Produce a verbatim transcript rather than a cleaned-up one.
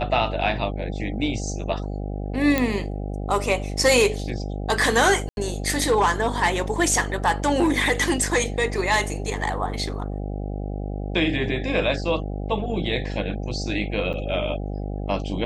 大的爱好可能去觅食吧。嗯 OK， 所以呃，可能你出去玩的话也不会想着把动物园当做一个主要景点来玩，是吗？对对对，对我来说动物园可能不是一个呃呃主要